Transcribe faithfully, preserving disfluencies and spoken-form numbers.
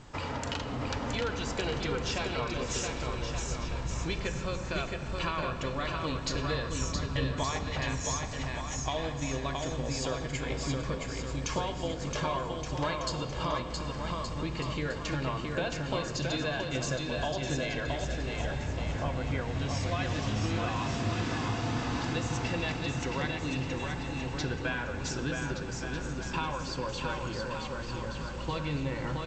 You're just going to do a check on this. We could hook up power directly to this and bypass all of the electrical circuitry. We put twelve volts of power right to the pump. We could hear it turn on. The best place to do that is at the alternator. Over here, we'll just slide this boot off. This is connected directly directly to the battery. So this is the, this is the power source right here. Plug in there.